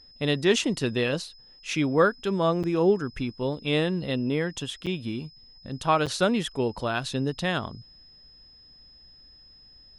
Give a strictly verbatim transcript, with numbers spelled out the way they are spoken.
In addition to this, she worked among the older people in and near Tuskegee and taught a Sunday school class in the town.